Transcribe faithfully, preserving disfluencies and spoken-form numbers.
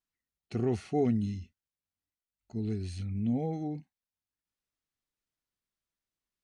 Трофоній, коли знову